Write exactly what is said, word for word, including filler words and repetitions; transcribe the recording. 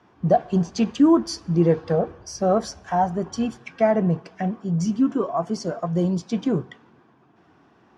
The Institute's Director serves as the Chief Academic and Executive Officer of the Institute.